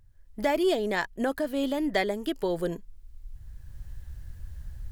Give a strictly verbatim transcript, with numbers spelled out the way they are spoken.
దఱియైన నొకవేళఁ దలఁగి పోవున్